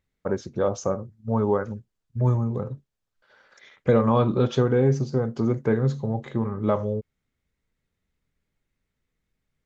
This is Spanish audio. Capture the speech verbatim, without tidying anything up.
Parece que va a estar muy bueno, muy, muy bueno. Pero no, lo chévere de esos eventos del Tecno es como que uno, la